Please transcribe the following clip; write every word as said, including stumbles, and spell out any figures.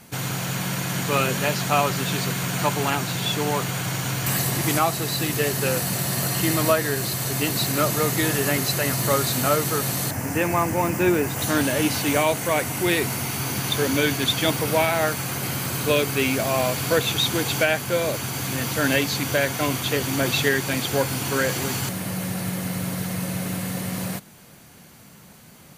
but that's because it's just a couple ounces short. You can also see that the accumulator is condensing up real good. It ain't staying frozen over. And then what I'm going to do is turn the A C off right quick to remove this jumper wire, plug the uh, pressure switch back up, and then turn the A C back on, check to make sure everything's working correctly.